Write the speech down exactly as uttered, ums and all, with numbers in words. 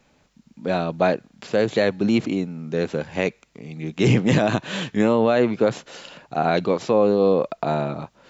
ya, but seriously, I believe in there's a hack in the game. Yeah, you know why? Because uh, I got saw uh